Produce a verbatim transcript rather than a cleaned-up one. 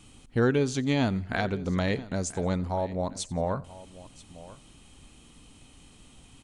Here it is again, added the mate as the wind hauled once more.